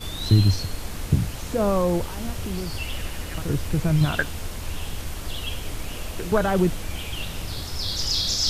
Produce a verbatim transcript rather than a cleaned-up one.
Sadie's. So I have to live first because I'm not. What I would